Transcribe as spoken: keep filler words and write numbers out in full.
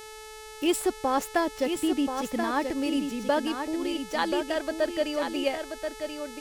इस पास्ता चट्टी दी चिकनाहट मेरी जीबा गी पूरी चाल्ली तरबतर करी ओड़दी ऐ।